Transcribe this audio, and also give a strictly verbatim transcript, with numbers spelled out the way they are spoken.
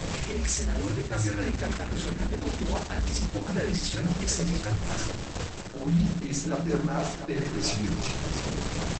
El senador de Cambio Radical, Carlos Hernández Noboa, anticipó que la decisión estaría cantada. Hoy es la terna del presidente.